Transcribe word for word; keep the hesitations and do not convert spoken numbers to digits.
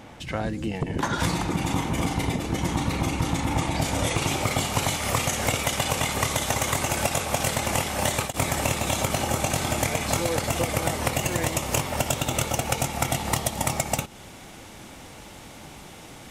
Let's try it again.